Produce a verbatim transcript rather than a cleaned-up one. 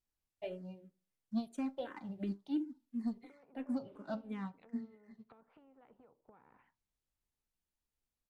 Phải nghe chép lại bí kíp Ừ, tác dụng của âm nhạc. ừ, có khi lại hiệu quả.